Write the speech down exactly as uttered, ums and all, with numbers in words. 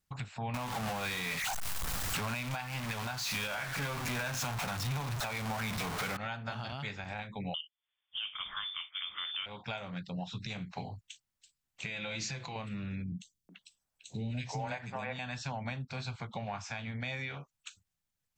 que fue uno como de, que una imagen de una ciudad, creo que era en San Francisco, que estaba bien bonito, pero no eran tantas Ajá. piezas, eran como, pero claro, me tomó su tiempo, que lo hice con, con una exnovia que tenía en ese momento, eso fue como hace año y medio,